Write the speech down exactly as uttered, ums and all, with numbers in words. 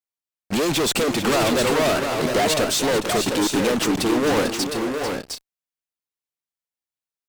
The Angels came to ground at a run and dashed up slope toward the entry to the warrant.